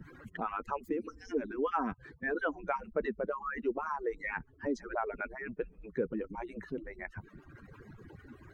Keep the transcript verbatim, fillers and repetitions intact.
ทำฝีมือหรือว่าในเรื่องของการประดิษฐ์ประดอยอยู่บ้านอะไรเงี้ยให้ใช้เวลาเหล่านั้นให้มันเป็นเกิดประโยชน์มากยิ่งขึ้นอะไรเงี้ยครับ